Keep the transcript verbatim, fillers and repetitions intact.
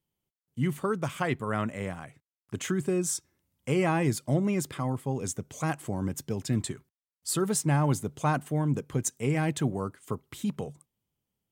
You've heard the hype around A I. The truth is, A I is only as powerful as the platform it's built into. ServiceNow is the platform that puts A I to work for people.